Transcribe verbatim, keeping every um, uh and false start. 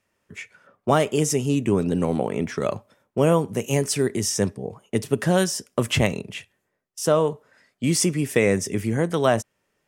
Why isn't he doing the normal intro? Well, the answer is simple. It's because of change. So, U C P fans, if you heard the last